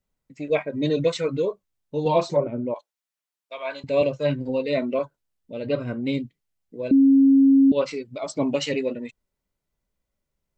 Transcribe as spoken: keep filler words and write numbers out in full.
في واحد من البشر دول هو اصلا عملاق. طبعا انت ولا فاهم هو ليه عملاق، ولا جابها منين، ولا هو شيء اصلا بشري ولا مش.